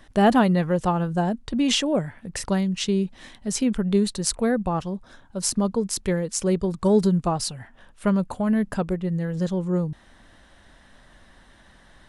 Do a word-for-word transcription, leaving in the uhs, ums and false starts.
"That I never thought of that, to be sure," exclaimed she, as he produced a square bottle of smuggled spirits labelled Goldenwasser from a corner cupboard in their little room.